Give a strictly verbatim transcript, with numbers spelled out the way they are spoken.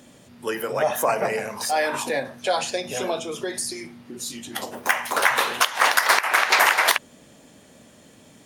leave at like five a.m. I understand. Josh, thank you yeah. so much. It was great to see you. Good to see you too.